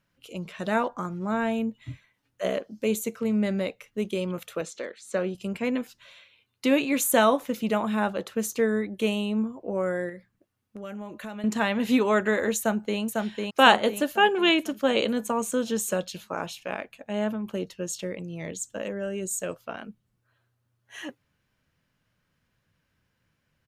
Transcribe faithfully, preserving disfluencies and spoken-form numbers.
and cut out online that basically mimic the game of Twister. So you can kind of do it yourself if you don't have a Twister game, or one won't come in time if you order it or something. something. But something, it's a fun something, way something. to play, and it's also just such a flashback. I haven't played Twister in years, but it really is so fun.